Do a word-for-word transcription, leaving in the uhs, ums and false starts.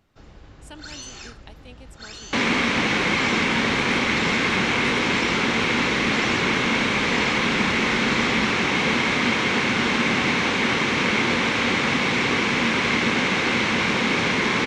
Sometimes it, I think it's